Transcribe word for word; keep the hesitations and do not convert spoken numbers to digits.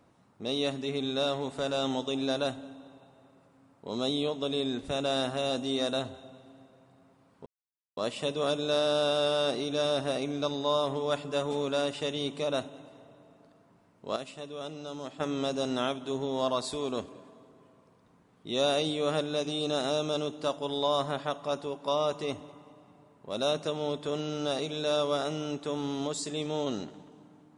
من يهده الله فلا مضل له ومن يضلل فلا هادي له، وأشهد أن لا إله إلا الله وحده لا شريك له، وأشهد أن محمدًا عبده ورسوله. يا أيها الذين آمنوا اتقوا الله حق تقاته ولا تموتن إلا وأنتم مسلمون.